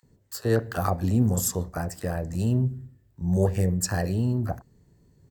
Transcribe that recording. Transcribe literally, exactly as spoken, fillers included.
قبلی ما صحبت کردیم مهمترین و